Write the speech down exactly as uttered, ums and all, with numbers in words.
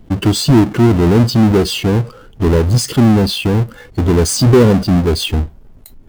est aussi autour de l'intimidation, de la discrimination et de la cyber-intimidation.